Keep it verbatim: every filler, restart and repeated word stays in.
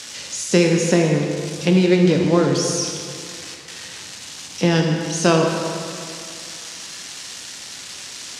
stay the same and even get worse. And so